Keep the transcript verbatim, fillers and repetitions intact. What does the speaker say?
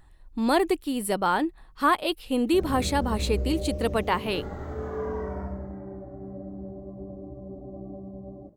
मर्द की जबान हा एक हिंदी भाषा भाषेतील चित्रपट आहे.